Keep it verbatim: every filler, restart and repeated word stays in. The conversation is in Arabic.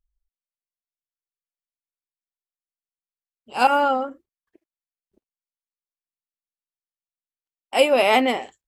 اه، ايوه. انا